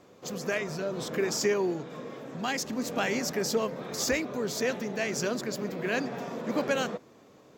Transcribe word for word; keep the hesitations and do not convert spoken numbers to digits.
Nos últimos dez anos cresceu mais que muitos países, cresceu cem por cento em dez anos, cresceu muito grande. E o cooperativo